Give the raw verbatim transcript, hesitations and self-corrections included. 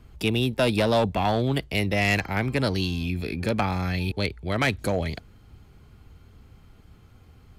Give me the yellow bone, and then I'm gonna leave. Goodbye. Wait, where am I going?